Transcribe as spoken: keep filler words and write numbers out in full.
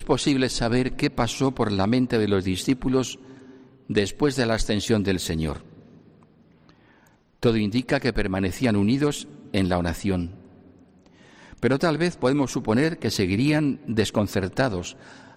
Es posible saber qué pasó por la mente de los discípulos después de la ascensión del Señor. Todo indica que permanecían unidos en la oración. Pero tal vez podemos suponer que seguirían desconcertados